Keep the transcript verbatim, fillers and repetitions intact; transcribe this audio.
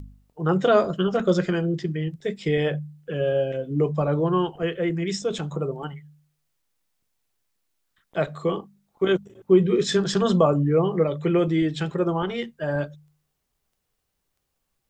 Un'altra un'altra cosa che mi è venuta in mente è che eh, lo paragono. Hai, hai mai visto C'è ancora domani? Ecco, que- quei due, se, se non sbaglio, allora quello di C'è ancora domani è